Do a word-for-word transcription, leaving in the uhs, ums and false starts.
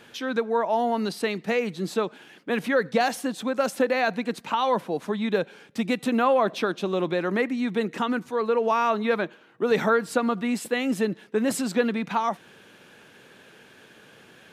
sure that we're all on the same page. And so, man, if you're a guest that's with us today, I think it's powerful for you to, to get to know our church a little bit. Or maybe you've been coming for a little while and you haven't really heard some of these things, and then this is going to be powerful.